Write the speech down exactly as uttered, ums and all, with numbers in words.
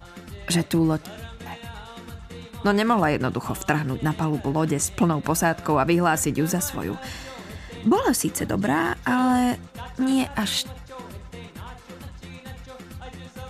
že tú loď... No nemohla jednoducho vtrhnúť na palubu lode s plnou posádkou a vyhlásiť ju za svoju. Bola síce dobrá, ale nie až...